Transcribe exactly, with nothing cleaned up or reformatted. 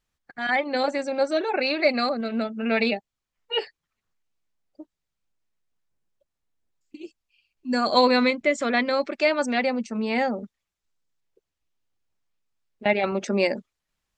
Ay, no, si es uno solo horrible, no, no, no, no lo haría. No, obviamente sola no, porque además me daría mucho miedo. Me daría mucho miedo.